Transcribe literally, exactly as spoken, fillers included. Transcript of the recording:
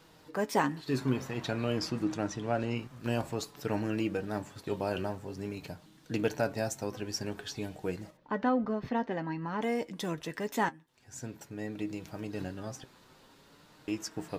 Cățean. Știți cum este aici, noi în sudul Transilvaniei, noi am fost români liberi, n-am fost iobari, n-am fost nimica. Libertatea asta o trebuie să ne o câștigăm cu ele. Adaugă fratele mai mare, George Cățean. Sunt membri din familiile noastre, cu